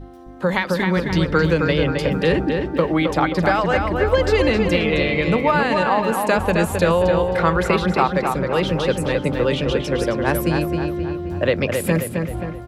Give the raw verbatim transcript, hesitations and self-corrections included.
Perhaps, Perhaps we went deeper than they intended, but we but talked we about, about like religion and dating and the one and all this stuff that is still conversation topics in relationships. And I think relationships are so messy that it makes sense